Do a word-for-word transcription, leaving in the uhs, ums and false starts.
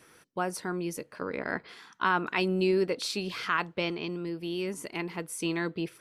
was her music career. Um, I knew that she had been in movies and had seen her before.